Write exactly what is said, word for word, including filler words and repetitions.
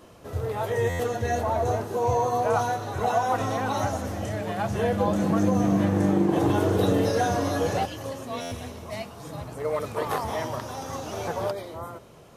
We don't want to break his camera.